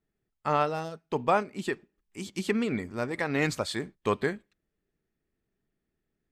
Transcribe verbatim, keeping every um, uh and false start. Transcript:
Αλλά το ban είχε, είχε, είχε μείνει. Δηλαδή έκανε ένσταση τότε